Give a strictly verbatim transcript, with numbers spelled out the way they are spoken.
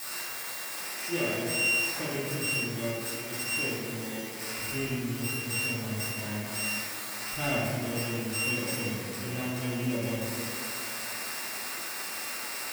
Yeah, public system works extraordinary, really looking so much more powerful than the